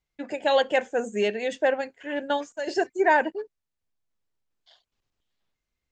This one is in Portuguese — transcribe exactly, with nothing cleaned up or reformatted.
E o que é que ela quer fazer? Eu espero bem que não seja tirar.